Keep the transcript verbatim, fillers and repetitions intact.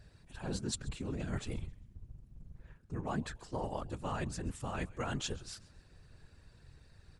It has this peculiarity. The right claw divides in five branches.